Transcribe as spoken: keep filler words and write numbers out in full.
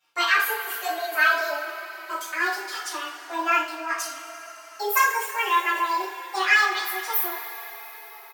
By absence, this good means I do, but I can catch her where none can watch her. In some close corner of my brain, there I am written kissing.